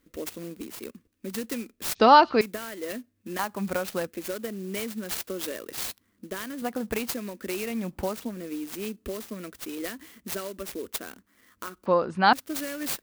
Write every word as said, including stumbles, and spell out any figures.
poslovnu viziju. Međutim, što ako i dalje, nakon prošle epizode, ne znaš što želiš? Danas, dakle, pričamo o kreiranju poslovne vizije i poslovnog cilja za oba slučaja. Ako znaš što želiš,